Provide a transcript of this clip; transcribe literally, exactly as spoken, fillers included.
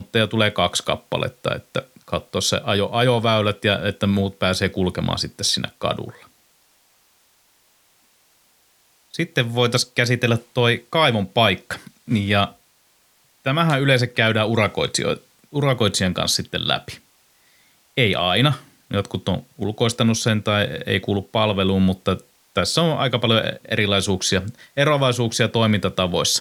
ja tulee kaksi kappaletta, että katsoa se ajo, ajoväylät ja että muut pääsee kulkemaan sitten siinä kadulla. Sitten voitaisiin käsitellä toi kaivon paikka ja tämähän yleensä käydään urakoitsijan kanssa sitten läpi. Ei aina. Jotkut on ulkoistanut sen tai ei kuulu palveluun, mutta tässä on aika paljon erilaisuuksia, eroavaisuuksia toimintatavoissa.